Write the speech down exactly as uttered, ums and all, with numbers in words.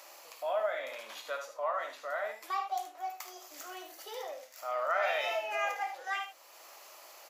Orange. That's orange, right? My favorite is green too. All right.